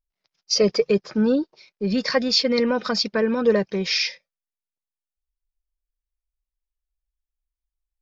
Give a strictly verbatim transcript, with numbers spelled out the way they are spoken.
Cette ethnie vit traditionnellement principalement de la pêche.